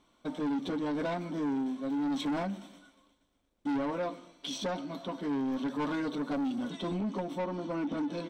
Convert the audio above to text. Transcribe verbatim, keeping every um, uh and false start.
parte de la historia grande de la Liga Nacional y ahora quizás nos toque recorrer otro camino. Estoy muy conforme con el plantel